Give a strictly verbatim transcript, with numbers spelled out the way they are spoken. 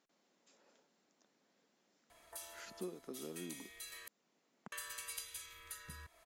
что это за рыбы